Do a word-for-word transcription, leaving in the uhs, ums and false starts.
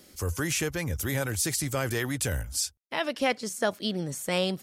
for free shipping and three sixty-five day returns. Ever catch yourself eating the same